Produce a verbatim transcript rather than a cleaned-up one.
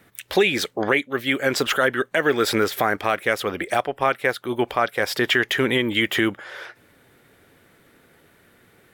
Please rate, review, and subscribe. You're ever listen to this fine podcast, whether it be Apple Podcasts, Google Podcasts, Stitcher, TuneIn, YouTube.